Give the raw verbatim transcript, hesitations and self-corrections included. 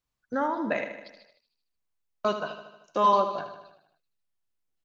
No, hombre, tota, tota.